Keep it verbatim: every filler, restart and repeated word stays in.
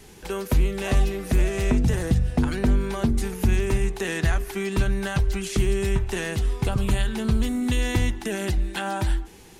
Don't feel elevated, I'm not motivated, I feel unappreciated, got me eliminated. uh,